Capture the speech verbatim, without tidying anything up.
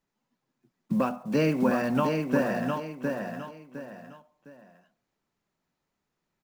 But they were not there, not there, not there.